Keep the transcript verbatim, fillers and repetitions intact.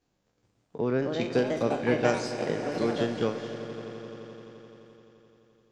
Orange chicken, paprika and Rogan Josh.